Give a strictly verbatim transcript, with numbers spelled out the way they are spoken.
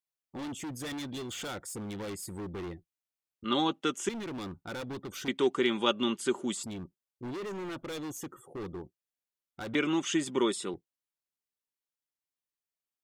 Он чуть замедлил шаг, сомневаясь в выборе. Но Отто Циммерман, работавший токарем в одном цеху с ним, уверенно направился к входу. Обернувшись, бросил: